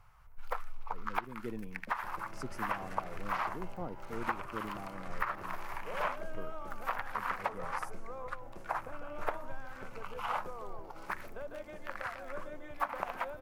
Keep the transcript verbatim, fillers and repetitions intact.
But, you know, we didn't get any sixty mile an hour winds. It was probably thirty to forty mile an hour winds, for, I guess.